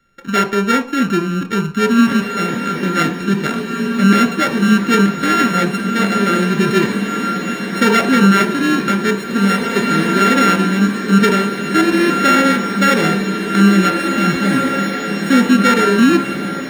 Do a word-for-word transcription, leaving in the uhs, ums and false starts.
that the work you're doing is getting in front of the right people. And that's what LinkedIn ads will allow you to do. So let your marketing efforts connect with your right audience and get a totally solid setup on your next campaign. So if you go to linkedin